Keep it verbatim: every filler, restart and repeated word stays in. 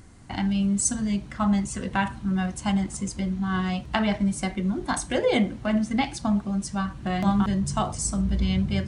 I mean, some of the comments that we've had from our tenants has been like, are we having this every month? That's brilliant. When was the next one going to happen? Long and talk to somebody and be able